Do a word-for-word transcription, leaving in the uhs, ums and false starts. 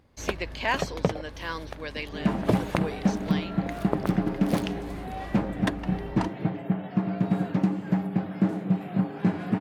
See the castles in the towns where they live, the boy explained.